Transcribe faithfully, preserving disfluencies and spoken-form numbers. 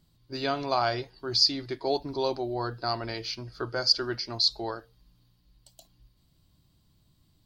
"The Young Lie" received a Golden Globe Award nomination for Best Original Score.